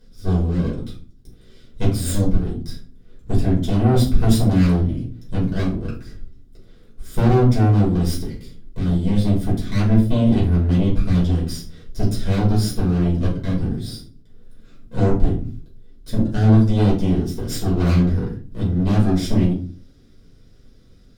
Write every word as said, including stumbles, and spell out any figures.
the world. Exuberant, with her generous personality and outlook. Photojournalistic, by using photography in her many projects to tell the story of others. Open to all of the ideas that surround her and never shrinking